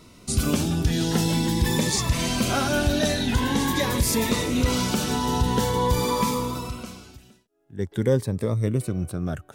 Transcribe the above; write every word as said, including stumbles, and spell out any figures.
Nuestro Dios, aleluya, Señor. Lectura del Santo Evangelio según San Marcos.